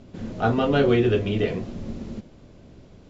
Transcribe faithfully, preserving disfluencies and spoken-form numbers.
I'm on my way to the meeting.